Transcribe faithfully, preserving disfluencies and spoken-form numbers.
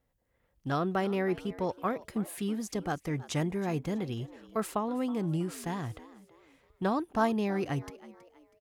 Non-binary people aren't confused about their gender identity or following a new fad. Non-binary identity